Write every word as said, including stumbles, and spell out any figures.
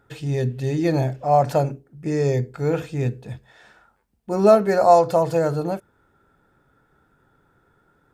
qırx yeddi. Yine artan bir qırx yeddi. Bunlar bir alt alta yazılır.